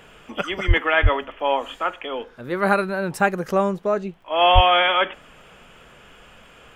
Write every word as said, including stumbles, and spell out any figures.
Hughie McGregor with the force. That's cool. Have you ever had an, an Attack of the Clones, Bodgy? Oh, I, I